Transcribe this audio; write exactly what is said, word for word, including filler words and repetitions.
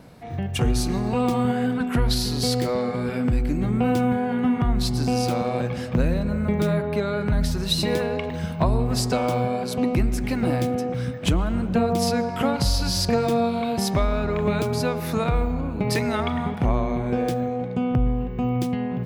Tracing a line across the sky, making the moon a monster's eye. Laying in the backyard next to the shed, all the stars begin to connect. Join the dots across the sky, spider webs are floating up high.